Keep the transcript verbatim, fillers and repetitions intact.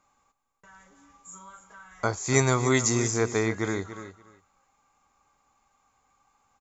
афина выйди из этой игры